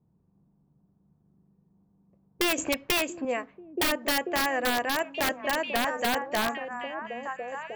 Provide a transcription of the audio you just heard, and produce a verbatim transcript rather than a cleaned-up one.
Песня, песня, та та та ра ра та та да да да.